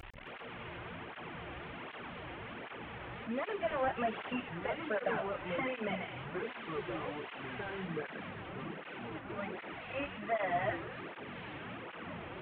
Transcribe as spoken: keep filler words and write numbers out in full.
And then I'm going to let my sheet sit for about ten minutes. I'm going to take this